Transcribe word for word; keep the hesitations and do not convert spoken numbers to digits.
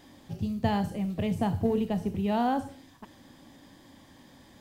distintas empresas públicas y privadas.